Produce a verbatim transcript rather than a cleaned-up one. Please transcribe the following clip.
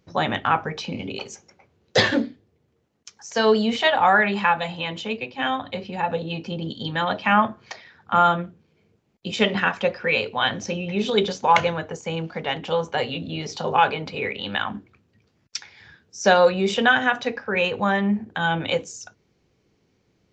employment opportunities. So you should already have a Handshake account if you have a U T D email account. Um, you shouldn't have to create one. So you usually just log in with the same credentials that you use to log into your email. So you should not have to create one. Um, it's